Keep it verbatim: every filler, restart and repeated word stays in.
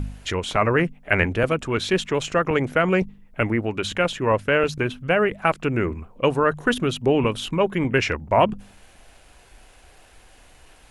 your salary and endeavor to assist your struggling family, and we will discuss your affairs this very afternoon over a Christmas bowl of smoking bishop, Bob.